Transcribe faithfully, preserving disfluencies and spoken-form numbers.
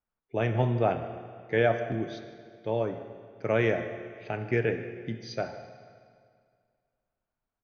Blaenhonddan, Gaeaf Gwsg, Doi, Droea'r, Llangurig, Pitsa.